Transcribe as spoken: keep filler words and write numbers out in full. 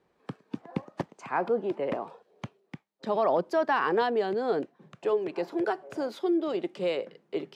자극이 돼요. 저걸 어쩌다 안 하면은 좀 이렇게 손 같은 손도 이렇게 이렇게